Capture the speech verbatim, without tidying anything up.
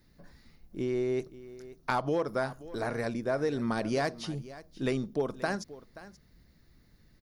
eh, aborda la realidad del mariachi, la importancia